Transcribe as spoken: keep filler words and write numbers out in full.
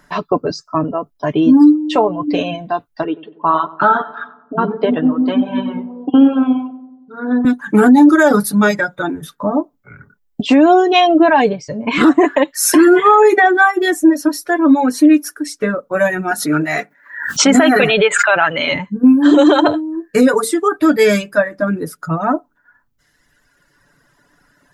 博物館だったり、蝶の庭園だったりとか、なってるので、うん、何年ぐらいお住まいだったんですか？じゅうねんぐらいですね。すごい長いですね。そしたらもう知り尽くしておられますよね。小さい国ですからね。ねえ、お仕事で行かれたんですか？